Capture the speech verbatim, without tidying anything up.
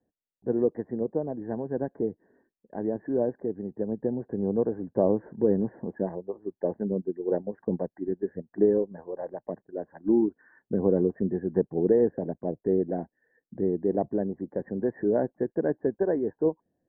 Pero lo que si nosotros analizamos era que había ciudades que definitivamente hemos tenido unos resultados buenos, o sea, unos resultados en donde logramos combatir el desempleo, mejorar la parte de la salud, mejorar los índices de pobreza, la parte de la, de, de la planificación de ciudad, etcétera, etcétera, y esto